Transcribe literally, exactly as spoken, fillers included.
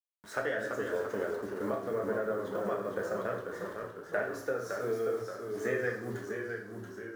Das hat er ja letztes Jahr schon ganz gut gemacht, aber wenn er da sich nochmal verbessert hat, dann ist das äh, sehr, sehr gut, sehr, sehr gut, sehr, sehr gut.